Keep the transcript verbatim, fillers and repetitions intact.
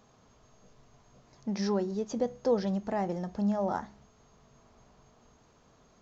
джой я тебя тоже неправильно поняла